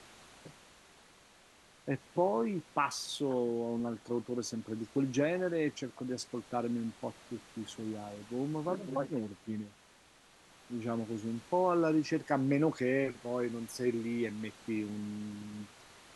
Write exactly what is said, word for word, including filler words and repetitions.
E poi passo a un altro autore sempre di quel genere e cerco di ascoltarmi un po' tutti i suoi album, vado in ordine, diciamo così, un po' alla ricerca, a meno che poi non sei lì e metti un